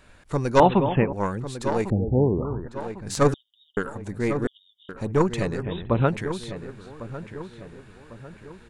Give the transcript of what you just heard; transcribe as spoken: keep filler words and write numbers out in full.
From the Gulf of Saint Lawrence to Lake Ontario, the southern of the Great River had no tenants but hunters.